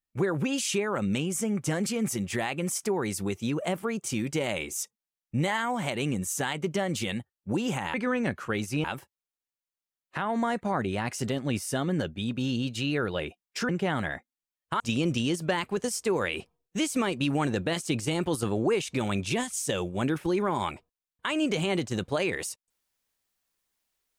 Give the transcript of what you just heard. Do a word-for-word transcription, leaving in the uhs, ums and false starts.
where we share amazing Dungeons and Dragons stories with you every two days. Now heading inside the dungeon, we have triggering a crazy of how my party accidentally summoned the B B E G early. True encounter. D and D is back with a story. This might be one of the best examples of a wish going just so wonderfully wrong. I need to hand it to the players.